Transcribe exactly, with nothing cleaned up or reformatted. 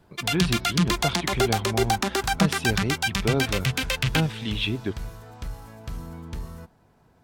Deux épines particulièrement acérées qui peuvent infliger de